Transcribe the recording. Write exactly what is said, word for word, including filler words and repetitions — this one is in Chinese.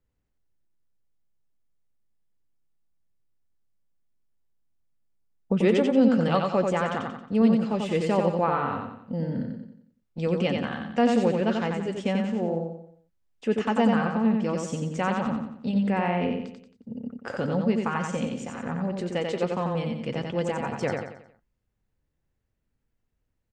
我觉得这部分可能要靠家长，因为你靠学校的话，嗯，有点难。但是我觉得孩子的天赋，就他在哪个方面比较行，家长应该嗯可能会发现一下，然后就在这个方面给他多加把劲儿。